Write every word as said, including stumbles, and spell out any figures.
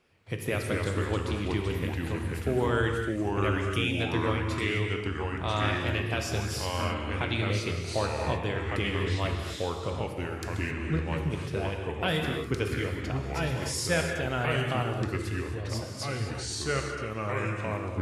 It's the aspect of what do you do with it going forward, and every game that they're going to, uh, and in essence, uh, how do you make it part of their daily life? Part of their daily life. With a few of the topics. I accept and I honor. With a few of the topics. I accept and I honor.